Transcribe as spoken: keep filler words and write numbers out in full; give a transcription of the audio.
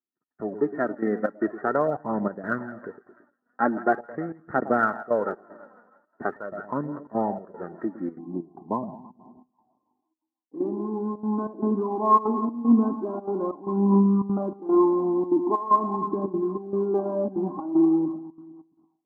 توبه کرده و به صلاح آمده‌اند، البته پروردگار است پس از آن آمرزنده نیکوان. إن إبراهيم كان أمة قانتا لله حنيفا